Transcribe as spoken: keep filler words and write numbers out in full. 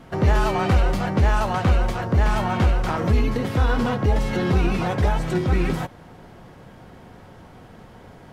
Now I, now I, now I, I redefine my destiny. I got to be.